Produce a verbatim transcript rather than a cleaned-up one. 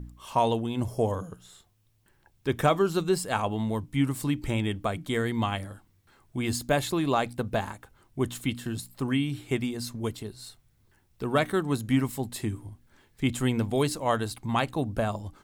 Halloween Horrors. The covers of this album were beautifully painted by Gary Meyer. We especially liked the back, which features three hideous witches. The record was beautiful too, featuring the voice artist Michael Bell,